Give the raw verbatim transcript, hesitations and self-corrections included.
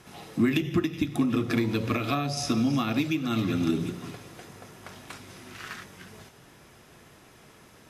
வெளிப்படுத்தி கொண்டிருக்கிற இந்த பிரகாசமும் அறிவினால் வந்தது.